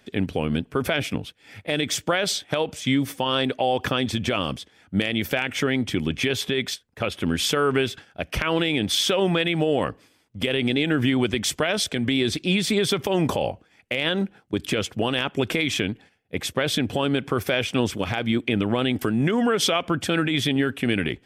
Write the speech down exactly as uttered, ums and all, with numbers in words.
employment professionals. And Express helps you find all kinds of jobs, manufacturing to logistics, customer service, accounting, and so many more. Getting an interview with Express can be as easy as a phone call. And with just one application, Express Employment Professionals will have you in the running for numerous opportunities in your community.